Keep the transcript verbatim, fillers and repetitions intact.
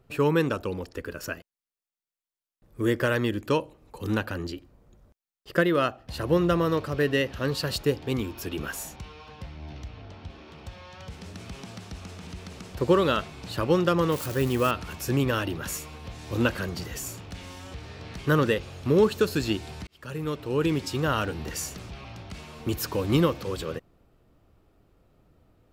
表面だと思ってください。上から見るとこんな感じ。光はシャボン玉の壁で反射して目に映ります。ところがシャボン玉の壁には厚みがあります。こんな感じです。なのでもう一筋光の通り道があるんです。みつこにの登場です。